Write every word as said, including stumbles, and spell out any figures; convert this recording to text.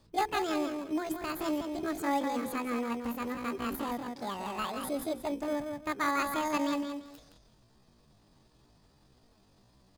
Jokainen muistaa sen, että Timo Soini on sanonut, että sanotaan tää selkokielellä. Ja siis sitten on tullut tavallaan sellainen